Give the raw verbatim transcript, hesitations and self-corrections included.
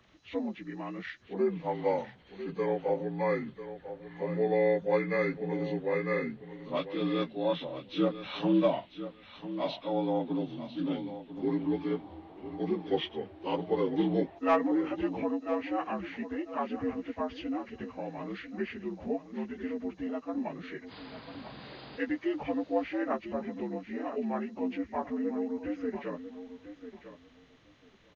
সমাজসেবী মানুষ। ওদের ভাঙ্গা শীতেরও কাপড় নাই, কম্বলও ভয় নাই, কোনো কিছু ভয় নাই। রাতে যে কুয়াশা যে ঠান্ডা, কাজ খাওয়া যাওয়া কোনো ভুক্তি নাই। গরিব লোকের কঠিন কষ্ট, তারপরে দুর্ভোগ। লালমনিরহাটে ঘন কুয়াশা আর শীতে কাজে বের হতে পারছে না খেটে খাওয়া মানুষ। বেশি দুর্ভোগ নদী তীরবর্তী এলাকার মানুষের। এদিকে ঘন কুয়াশায় রাজবাড়ী, দৌলতদিয়া ও মানিকগঞ্জের পাটুরিয়া নৌরুটে ফেরি চলাচল।